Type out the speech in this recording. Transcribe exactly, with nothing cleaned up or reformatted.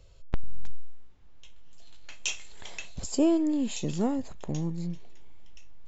все они исчезают в полдень